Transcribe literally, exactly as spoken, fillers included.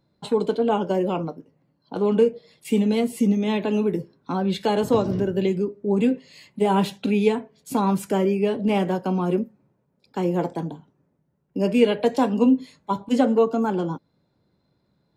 കാശ് കൊടുത്തിട്ടല്ല ആൾക്കാർ കാണുന്നത്. അതുകൊണ്ട് സിനിമയെ സിനിമയായിട്ട് അങ്ങ് വിട്. ആവിഷ്കാര സ്വാതന്ത്ര്യത്തിലേക്ക് ഒരു രാഷ്ട്രീയ സാംസ്കാരിക നേതാക്കന്മാരും കൈ കടത്തണ്ട. നിങ്ങൾക്ക് ഇരട്ട ചങ്കും പത്ത് ചങ്കും ഒക്കെ നല്ലതാണ്.